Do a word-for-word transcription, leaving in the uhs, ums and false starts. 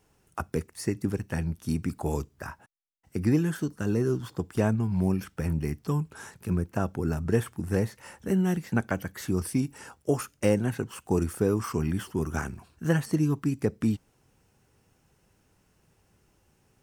απέκτησε τη βρετανική υπηκότητα. Εκδήλωσε το ταλέντο του στο πιάνο μόλις πέντε ετών και μετά από λαμπρές σπουδές δεν άρχισε να καταξιωθεί ως ένας από τους κορυφαίους σολίστ του οργάνου. Δραστηριοποιείται επίσης